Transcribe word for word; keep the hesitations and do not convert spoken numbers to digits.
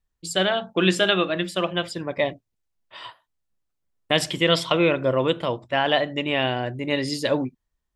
السنة كل سنة ببقى نفسي أروح نفس المكان. ناس كتير أصحابي جربتها وبتاع، لا الدنيا الدنيا لذيذة قوي.